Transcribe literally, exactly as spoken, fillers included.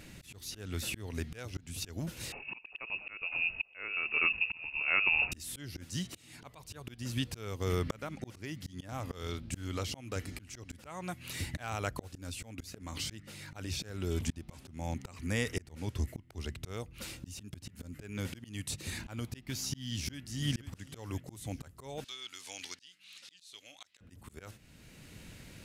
Sur ciel sur les berges du Sérou. Et ce jeudi, à partir de dix-huit heures, euh, Madame Audrey Guignard euh, de la Chambre d'agriculture du Tarn à la coordination de ces marchés à l'échelle euh, du département tarnais est dans notre coup de projecteur d'ici une petite vingtaine de minutes. À noter que si jeudi les producteurs locaux sont à corde, le vendredi ils seront à Cap Découverte.